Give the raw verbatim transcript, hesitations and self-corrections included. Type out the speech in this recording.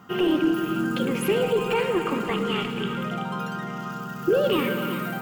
que nos ha evitado acompañarte. Mira,